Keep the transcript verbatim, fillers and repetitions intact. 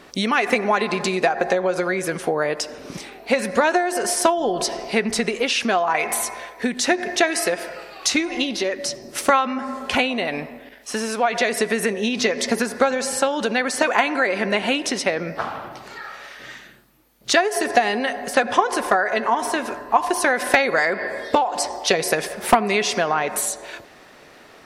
You might think, why did he do that? But there was a reason for it. His brothers sold him to the Ishmaelites, who took Joseph to Egypt from Canaan. So this is why Joseph is in Egypt, because his brothers sold him. They were so angry at him, they hated him. Joseph then, so Potiphar, an officer of Pharaoh, bought Joseph from the Ishmaelites.